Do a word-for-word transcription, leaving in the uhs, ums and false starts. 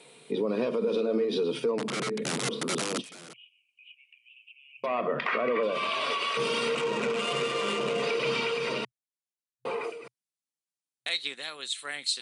He's won a half a dozen Emmys as a film critic and most of his own shows. Barber, right over there. Thank you. That was Frank Sinatra.